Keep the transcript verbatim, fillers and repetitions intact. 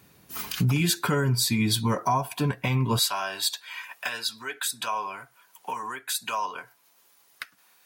These currencies were often anglicised as "Rix Dollar" or "Rix Dollar".